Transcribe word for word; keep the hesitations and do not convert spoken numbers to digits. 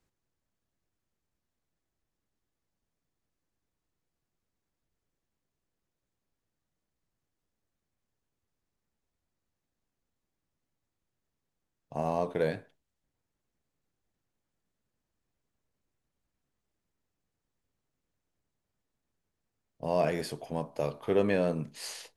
아, 그래. 어, 알겠어. 고맙다. 그러면